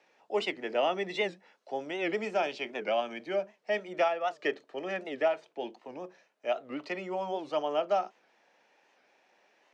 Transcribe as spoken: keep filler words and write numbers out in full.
O şekilde devam edeceğiz. Kombinlerimiz de aynı şekilde devam ediyor. Hem ideal basket kuponu hem de ideal futbol kuponu. Ya, bültenin yoğun olduğu zamanlarda